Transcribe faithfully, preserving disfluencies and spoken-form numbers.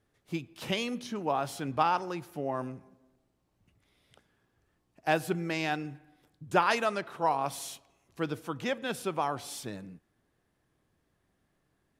He came to us in bodily form as a man, died on the cross for the forgiveness of our sin.